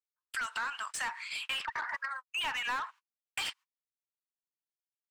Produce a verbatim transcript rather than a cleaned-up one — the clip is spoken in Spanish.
flotando. O sea, el carro se movía de lado.